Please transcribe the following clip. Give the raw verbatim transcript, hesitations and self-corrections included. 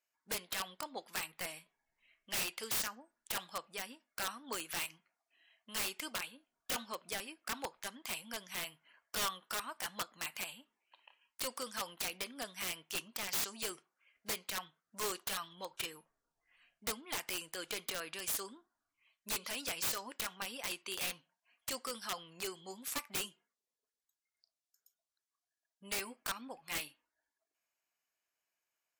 bên trong có một vạn tệ. Ngày thứ sáu, trong hộp giấy có mười vạn. Ngày thứ bảy, trong hộp giấy có một tấm thẻ ngân hàng, còn có cả mật mã thẻ. Chu Cương Hồng chạy đến ngân hàng kiểm tra số dư, bên trong vừa tròn một triệu. Đúng là tiền từ trên trời rơi xuống. Nhìn thấy dãy số trong máy a tê em, Chu Cương Hồng như muốn phát điên. Nếu có một ngày